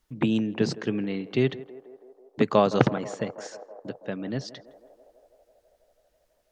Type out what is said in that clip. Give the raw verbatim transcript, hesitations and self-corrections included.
Being discriminated because of my sex, the feminist.